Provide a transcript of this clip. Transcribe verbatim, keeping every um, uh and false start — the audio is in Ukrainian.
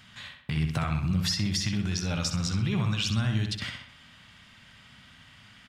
І там, ну, всі, всі люди зараз на землі, вони ж знають